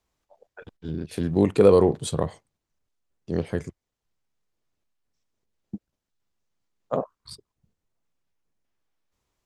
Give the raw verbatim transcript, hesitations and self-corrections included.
في البول كده بروق بصراحة. دي من الحاجات اللي- آه.